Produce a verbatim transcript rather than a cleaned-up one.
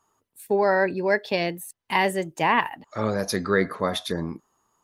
for your kids as a dad? Oh, that's a great question.